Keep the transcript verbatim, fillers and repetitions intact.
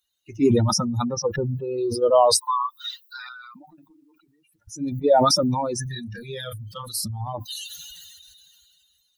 كتير يعني مثلا هندسه وطب زراعه صناعه. آه، ممكن يكون له دور كبير في تحسين البيئه، مثلا ان هو يزيد الانتاجيه في مختلف الصناعات.